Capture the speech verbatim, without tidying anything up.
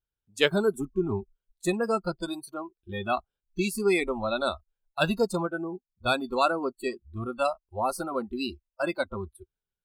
జఘన జుట్టును చిన్నగా కత్తిరించడం లేదా తీసివేయడం వలన అధిక చెమటను, దాని ద్వారా వచ్చే దురద, వాసన వంటివి అరికట్టవచ్చు.